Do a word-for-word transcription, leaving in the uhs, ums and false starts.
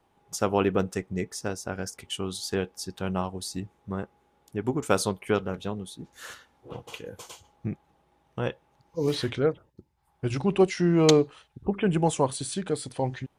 Savoir les bonnes techniques, ça, ça reste quelque chose, c'est, c'est un art aussi. Ouais. Il y a beaucoup de façons de cuire de la viande aussi. Donc, euh, hmm. Ouais. Ah ouais, c'est clair. Et du coup, toi, tu, euh, tu trouves qu'il y a une dimension artistique à cette forme culinaire?